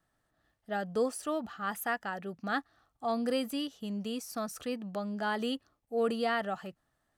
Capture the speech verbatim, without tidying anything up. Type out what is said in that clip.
र दोस्रो भाषाका रूपमा अङ्ग्रेजी, हिन्दी, संस्कृत, बङ्गाली, ओडिया रहे।